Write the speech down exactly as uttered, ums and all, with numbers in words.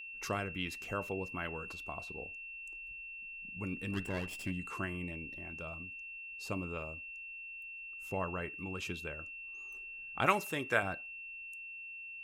try to be as careful with my words as possible when in regards to Ukraine and, and um, some of the far-right militias there. I don't think that